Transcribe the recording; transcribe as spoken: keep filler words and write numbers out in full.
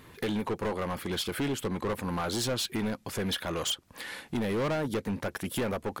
Ελληνικό πρόγραμμα, φίλες και φίλοι, στο μικρόφωνο μαζί σας είναι ο Θέμης Καλός. Είναι η ώρα για την τακτική ανταπόκριση